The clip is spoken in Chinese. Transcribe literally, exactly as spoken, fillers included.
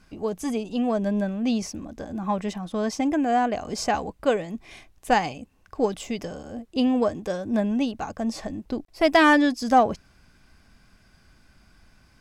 我自己英文的能力什么的，然后我就想说先跟大家聊一下我个人在过去的英文的能力吧跟程度，所以大家就知道我